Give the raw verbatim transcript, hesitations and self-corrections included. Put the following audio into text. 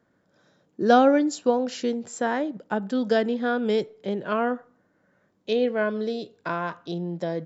Lawrence Wong Shyun Tsai Abdul Ghani Hamid and R A Ramli are in the